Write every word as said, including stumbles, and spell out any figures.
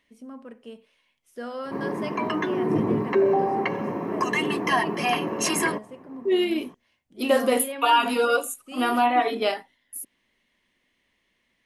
Porque son, no sé, como que hacen el capítulo súper, súper cinematográfico, se hace como que más, Sí. Y los muy de más, vestuarios, una sí, maravilla.